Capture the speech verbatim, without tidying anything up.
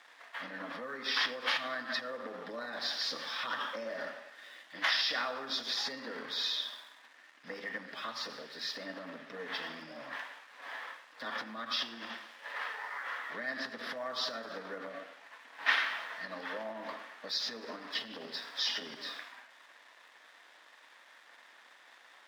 And in a very short time, terrible blasts of hot air and showers of cinders made it impossible to stand on the bridge anymore. Doctor Machi ran to the far side of the river and along a still unkindled street.